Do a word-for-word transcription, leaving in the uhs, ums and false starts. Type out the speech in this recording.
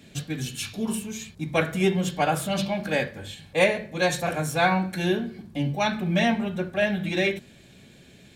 pelos discursos e partirmos para ações concretas. É por esta razão que, enquanto membro de pleno direito